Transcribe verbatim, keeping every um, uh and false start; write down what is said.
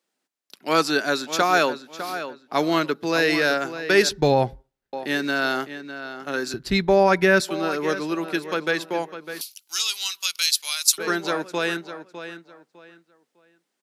Well, as a, as a, well, child, as a child, I wanted to play, wanted to play uh, baseball in, uh, in uh, uh, is it T-ball, I guess, when the, I guess, where the little kids play baseball. Really wanted to play baseball. I had some friends that were playing.